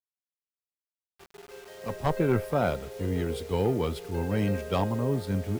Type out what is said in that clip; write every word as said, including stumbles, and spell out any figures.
A popular fad a few years ago was to arrange dominoes into